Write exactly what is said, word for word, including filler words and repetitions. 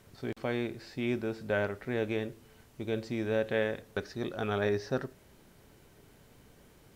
So if I see this directory again, you can see that a lexical analyzer